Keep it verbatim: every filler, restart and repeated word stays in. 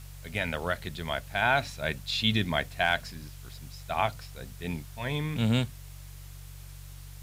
again, the wreckage of my past. I cheated my taxes for some stocks that I didn't claim. Mm-hmm.